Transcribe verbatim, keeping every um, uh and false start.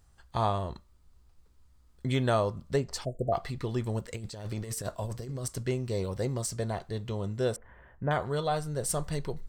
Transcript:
Um, you know, they talk about people leaving with H I V. They said, oh, they must have been gay or they must have been out there doing this, not realizing that some people